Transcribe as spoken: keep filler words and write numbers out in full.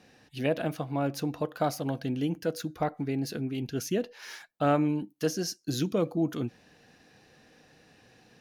Ich werde einfach mal zum Podcast auch noch den Link dazu packen, wen es irgendwie interessiert. Ähm, das ist super gut und